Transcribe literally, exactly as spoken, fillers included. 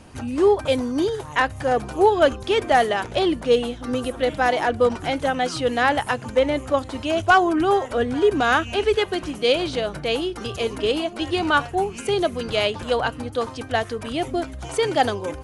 You and Me ak Bour Guedal. El Gueye mi ngi préparé album international ak beneen portugais Paulo Lima. Invité petit déj tey di El Gueye di Jéemaxu Seynabou Ndiaye yow ak ñu toog ci plateau bi yépp seen ganango.